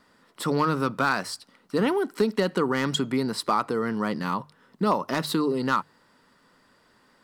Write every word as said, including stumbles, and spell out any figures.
to one of the best. Did anyone think that the Rams would be in the spot they're in right now? No, absolutely not.